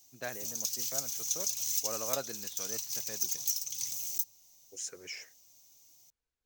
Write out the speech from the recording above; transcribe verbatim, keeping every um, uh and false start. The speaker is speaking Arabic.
ده لان المصريين فعلا شطار ولا الغرض ان السعوديه تستفاد وكده؟ بص يا باشا،